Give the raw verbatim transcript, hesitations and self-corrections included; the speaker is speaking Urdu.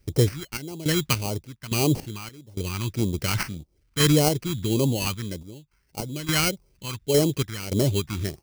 مرکزی اناملائی پہاڑ کی تمام سماڑی ڈھلوانوں کی نکاسی پیریار کی دونوں معاون ندیوں اگملیار اور پویم کٹیار میں ہوتی ہیں۔